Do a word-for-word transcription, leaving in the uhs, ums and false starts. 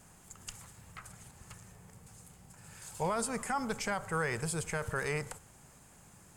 Well, as we come to chapter eight, this is chapter eight,